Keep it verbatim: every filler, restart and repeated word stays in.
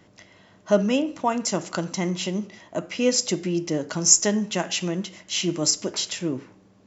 Her main point of contention appears to be the constant judgement she was put through